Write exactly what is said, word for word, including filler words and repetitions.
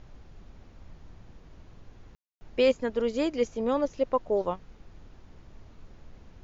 песня друзей для семена слепакова.